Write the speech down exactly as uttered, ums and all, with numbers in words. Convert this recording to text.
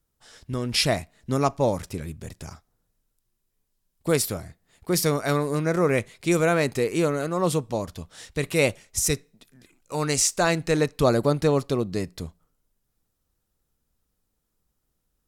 Non c'è, non la porti la libertà. Questo è. Questo è un, un errore che io veramente io non lo sopporto, perché se onestà intellettuale, quante volte l'ho detto?